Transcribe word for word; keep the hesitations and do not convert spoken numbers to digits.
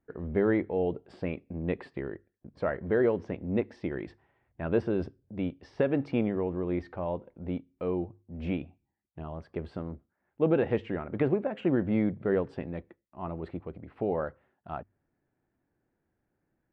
very old Saint Nick series. Sorry, very old Saint Nick series. Now this is the seventeen-year-old release called the O G. Now let's give some a little bit of history on it, because we've actually reviewed very old Saint Nick on a Whiskey Quickie before. Uh,